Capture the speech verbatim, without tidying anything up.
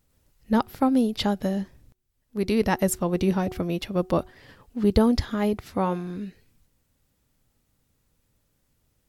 not from each other. We do that as well. We do hide from each other, but we don't hide from